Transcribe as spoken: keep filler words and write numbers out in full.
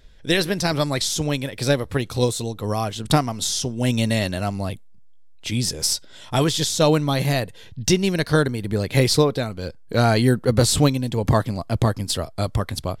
There's been times I'm like swinging it because I have a pretty close little garage. There's time I'm swinging in and I'm like, Jesus. I was just so in my head. Didn't even occur to me to be like, hey, slow it down a bit. Uh, you're about swinging into a parking lot, a parking, stro- a parking spot.